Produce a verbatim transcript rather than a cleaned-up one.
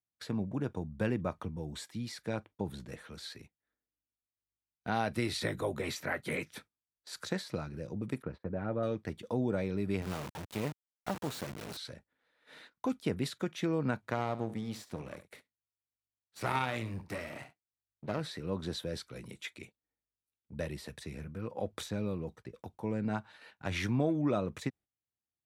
se mu bude po Bellybucklebou stýskat, povzdechl si. A ty se koukej ztratit. Z křesla, kde obvykle sedával, teď O'Reilly vyhnal kotě a posadil se. Kotě vyskočilo na kávový stolek. Slaňte, dal si Locke ze své skleničky. Barry se přihrbil, opřel lokty o kolena a žmoulal při